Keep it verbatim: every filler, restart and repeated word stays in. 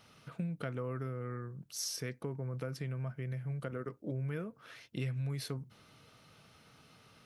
es un calor seco como tal, sino más bien es un calor húmedo y es muy, so-